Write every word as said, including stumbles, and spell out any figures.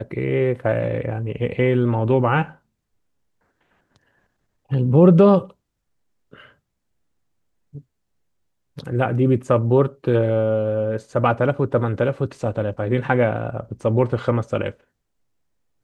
ايه ف- يعني ايه إيه الموضوع معاه؟ البوردة. لا، دي بتسبورت سبعة آلاف و تمنية آلاف و تسعة آلاف، عايزين حاجة بتسبورت ال خمس تلاف.